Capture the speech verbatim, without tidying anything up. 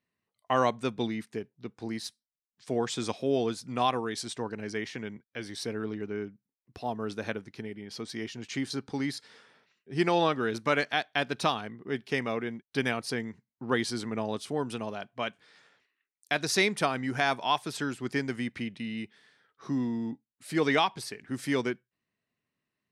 are of the belief that the police force as a whole is not a racist organization. And as you said earlier, the Palmer is the head of the Canadian Association of Chiefs of Police. He no longer is, but at, at the time it came out in denouncing racism in all its forms and all that. But at the same time, you have officers within the V P D who feel the opposite, who feel that